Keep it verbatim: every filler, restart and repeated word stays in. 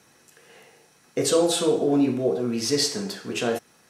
It's also only water resistant, which I